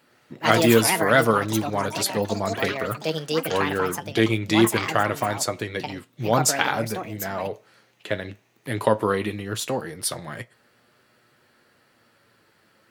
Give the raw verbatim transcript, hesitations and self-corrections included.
ideas forever, and you want to just build them on paper, or you're digging deep and trying to find something that you once had that you now can in- incorporate into your story in some way.